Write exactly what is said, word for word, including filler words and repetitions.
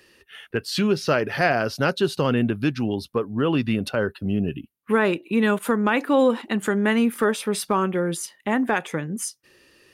that suicide has, not just on individuals, but really the entire community. Right. You know, for Michael and for many first responders and veterans,